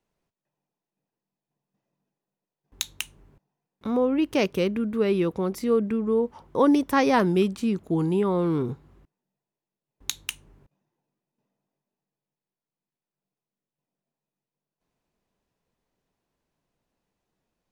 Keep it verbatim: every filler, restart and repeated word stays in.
Mo rí kẹ̀kẹ́ dúdú ẹyọ kan tí ó dúró, ó ní táyà méjì, kò ní ọrùn.